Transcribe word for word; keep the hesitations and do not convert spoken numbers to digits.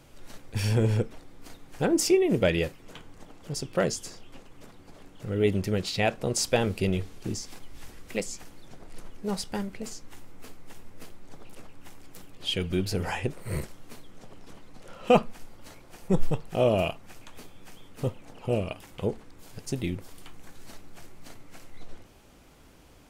I haven't seen anybody yet. I'm surprised. Am I reading too much chat? Don't spam, can you? Please. Please. No spam, please. Show boobs are right. Ha! Ha! Ha! Oh, that's a dude.